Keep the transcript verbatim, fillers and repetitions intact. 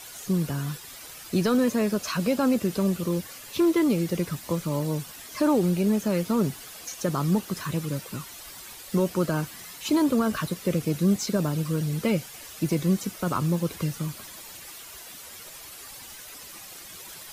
있습니다. 이전 회사에서 자괴감이 들 정도로 힘든 일들을 겪어서 새로 옮긴 회사에선 진짜 맘먹고 잘해보려고요. 무엇보다 쉬는 동안 가족들에게 눈치가 많이 보였는데 이제 눈칫밥 안 먹어도 돼서